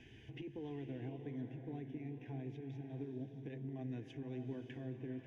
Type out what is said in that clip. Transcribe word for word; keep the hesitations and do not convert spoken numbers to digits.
people over there helping, and people like Ann Kaisers, another big one that's really worked hard there.